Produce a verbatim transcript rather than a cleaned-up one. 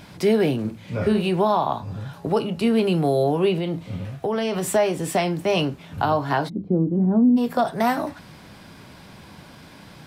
doing no. who you are, mm-hmm. or what you do anymore, or even mm-hmm. all they ever say is the same thing. Mm-hmm. Oh, how's your children? How many you got now?